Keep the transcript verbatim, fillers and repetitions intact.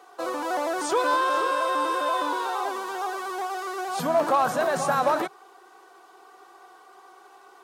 شونو کاظم شعبان